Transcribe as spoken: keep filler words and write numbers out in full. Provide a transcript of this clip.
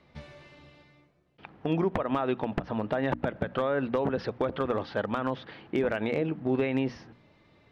Un grupo armado y con pasamontañas perpetró el doble secuestro de los hermanos Ibrahim el-Budeinis.